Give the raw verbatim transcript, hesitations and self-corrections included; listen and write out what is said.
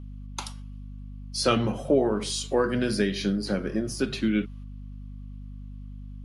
Some horse organizations have instituted